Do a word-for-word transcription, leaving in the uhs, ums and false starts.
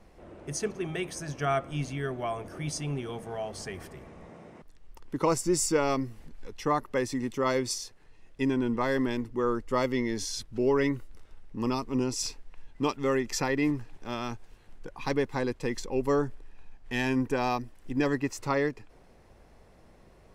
It simply makes this job easier while increasing the overall safety. Because this um, truck basically drives in an environment where driving is boring, monotonous, not very exciting. Uh, the Highway Pilot takes over and uh, it never gets tired.